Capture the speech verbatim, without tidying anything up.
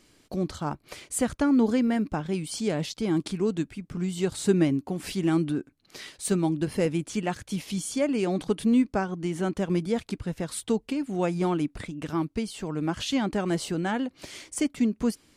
contrat. Certains n'auraient même pas réussi à acheter un kilo depuis plusieurs semaines, confie l'un d'eux. Ce manque de fèves est-il artificiel et entretenu par des intermédiaires qui préfèrent stocker, voyant les prix grimper sur le marché international ? C'est une possibilité.